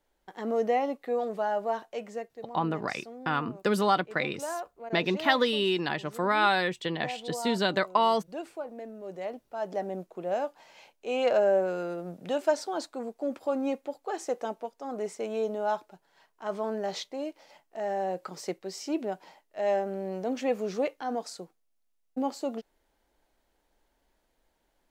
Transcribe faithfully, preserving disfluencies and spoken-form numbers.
un modèle qu'on va avoir exactement on the right. Um, there was a lot of praise. Là, voilà, Megyn Kelly, Nigel Farage, Dinesh D'Souza, they're all deux fois le même modèle, pas de la même couleur. Et euh, de façon à ce que vous compreniez pourquoi c'est important d'essayer une harpe avant de l'acheter, euh, quand c'est possible. Euh, donc je vais vous jouer un morceau. Le morceau que